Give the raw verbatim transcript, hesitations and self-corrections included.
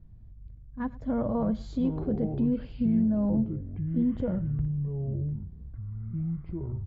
After all, she could do him no injury.